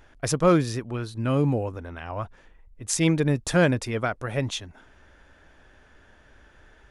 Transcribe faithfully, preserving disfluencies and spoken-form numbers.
I suppose it was no more than an hour. It seemed an eternity of apprehension.